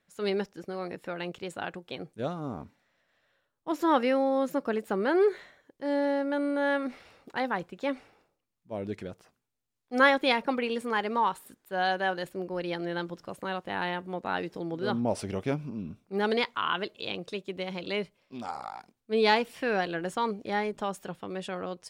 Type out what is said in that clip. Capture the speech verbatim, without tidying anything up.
som vi møttes noen ganger før den krisen her tok inn. Ja. Og så har vi jo snakket litt sammen, uh, men uh, jeg vet ikke. Hva er det du ikke vet? Nei, at jeg kan bli litt sånn her maset, det er jo det som går igjen i den podcasten her, at jeg, jeg på en måte er utålmodig da. Masekråke? Mm. Nei, men jeg er vel egentlig ikke det heller. Nei. Men jeg føler det sånn. Jeg tar straffa meg selv og